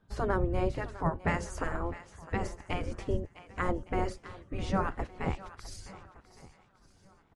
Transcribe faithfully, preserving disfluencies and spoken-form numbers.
Also nominated for Best Sound, Best Editing, and Best Visual Effects.